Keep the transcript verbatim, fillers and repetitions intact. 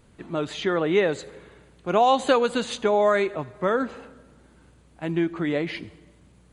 It most surely is, but also as a story of birth and new creation.